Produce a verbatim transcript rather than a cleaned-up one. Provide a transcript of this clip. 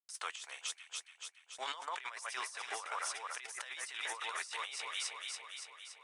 Сточный. У ног примостился ворон, представитель горного семейства.